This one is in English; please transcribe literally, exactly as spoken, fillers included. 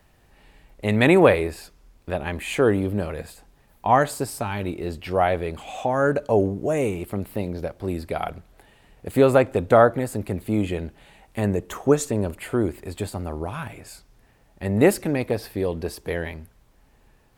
In many ways that I'm sure you've noticed, our society is driving hard away from things that please God. It feels like the darkness and confusion and the twisting of truth is just on the rise. And this can make us feel despairing.